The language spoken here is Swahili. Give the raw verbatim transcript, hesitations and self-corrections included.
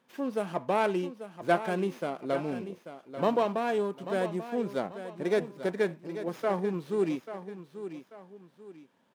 funza habari za kanisa la Mungu, mambo ambayo tutajifunza katika katika wasaa huu mzuri